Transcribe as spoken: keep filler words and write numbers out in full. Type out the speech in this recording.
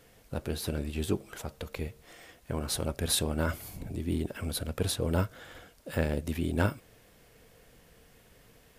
la persona di Gesù, il fatto che è una sola persona divina, è una sola persona eh, divina,